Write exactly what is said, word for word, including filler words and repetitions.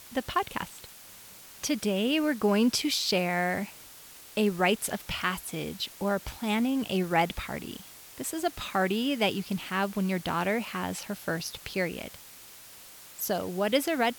the podcast. Today we're going to share a rites of passage or planning a red party. This is a party that you can have when your daughter has her first period. So what is a red